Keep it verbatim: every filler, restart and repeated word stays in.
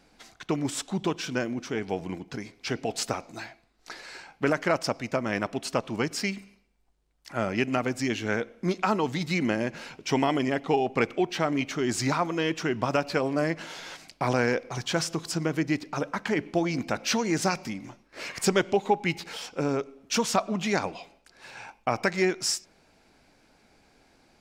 k tomu skutočnému, čo je vo vnútri, čo je podstatné. Veľakrát sa pýtame aj na podstatu veci. Jedna vec je, že my áno, vidíme, čo máme nejako pred očami, čo je zjavné, čo je badateľné, ale, ale často chceme vedieť, ale aká je pointa, čo je za tým. Chceme pochopiť, čo sa udialo. A tak je